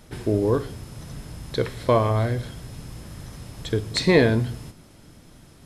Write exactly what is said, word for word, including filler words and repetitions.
four to five to ten